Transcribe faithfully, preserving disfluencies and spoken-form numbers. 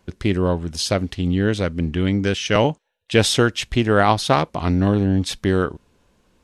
with Peter over the seventeen years I've been doing this show. Just search Peter Alsop on Northern Spirit.